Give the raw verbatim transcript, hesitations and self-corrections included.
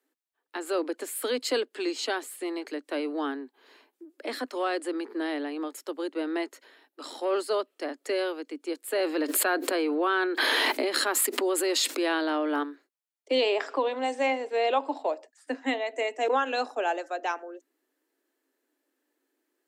אז זהו, בתסריט של פלישה סינית לטיואן, איך את רואה את זה מתנהל? האם ארצות הברית באמת בכל זאת תיאטר ותתייצב לצד טיואן? איך הסיפור הזה ישפיע על העולם? תראי, איך קוראים לזה? זה לא כוחות. זאת אומרת, טיואן לא יכולה לבדה מול